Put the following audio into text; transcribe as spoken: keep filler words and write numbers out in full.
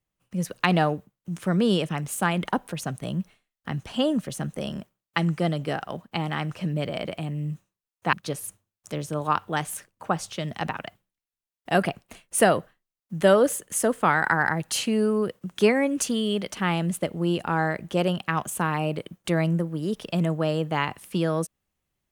Because I know for me, if I'm signed up for something, I'm paying for something, I'm going to go and I'm committed. And that just, there's a lot less question about it. Okay, so those so far are our two guaranteed times that we are getting outside during the week in a way that feels